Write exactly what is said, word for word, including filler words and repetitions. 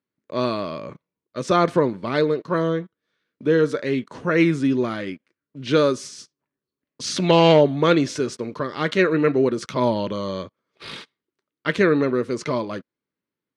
uh, aside from violent crime, there's a crazy, like, just small money system crime. I can't remember what it's called. Uh, I can't remember if it's called, like,